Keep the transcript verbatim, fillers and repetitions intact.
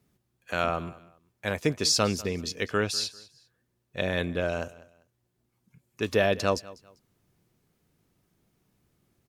Um, and I think the son's name is Icarus. And uh, the dad tells